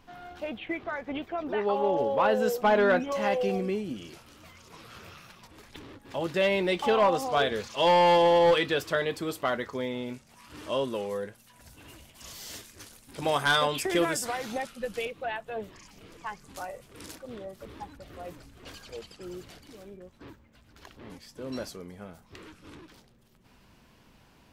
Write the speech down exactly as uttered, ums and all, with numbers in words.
Hey, Treecart, can you come back? Whoa, whoa, whoa. Why is this spider oh, attacking no. me? Oh, dang, they killed oh. all the spiders. Oh, it just turned into a spider queen. Oh, Lord. Come on, hounds, kill this. Right next to the base, so I have to pacify it. Come here, go pacify it. Oh, please. You still messing with me, huh?